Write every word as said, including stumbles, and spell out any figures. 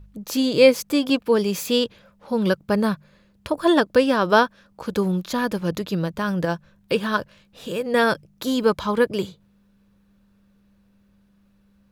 G. S. T. ꯒꯤ ꯄꯣꯂꯤꯁꯤ ꯍꯣꯡꯂꯛꯄꯅ ꯊꯣꯛꯍꯜꯂꯛꯄ ꯌꯥꯕ ꯈꯨꯗꯣꯡꯆꯥꯗꯕ ꯑꯗꯨꯒꯤ ꯃꯇꯥꯡꯗ ꯑꯩꯍꯥꯛ ꯍꯦꯟꯅ ꯀꯤꯕ ꯐꯥꯎꯔꯛꯂꯤ ꯫